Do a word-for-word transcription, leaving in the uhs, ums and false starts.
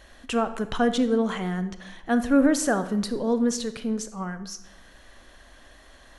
dropped the pudgy little hand, and threw herself into old Mister King's arms.